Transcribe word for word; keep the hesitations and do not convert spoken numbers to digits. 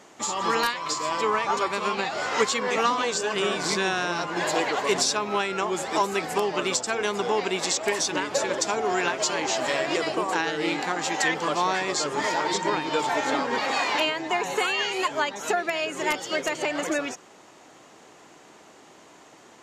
relaxed director I've ever met, which implies that he's uh, in some way not on the ball, but he's totally on the ball, but he just creates an atmosphere of total relaxation, and he encourages you to improvise. It's great. And they're saying, like surveys and experts are saying this movie